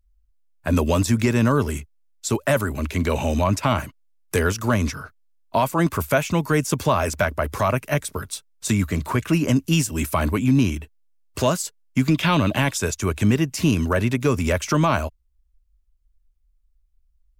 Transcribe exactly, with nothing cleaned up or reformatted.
And the ones who get in early so everyone can go home on time. There's Grainger, offering professional-grade supplies backed by product experts so you can quickly and easily find what you need. Plus, you can count on access to a committed team ready to go the extra mile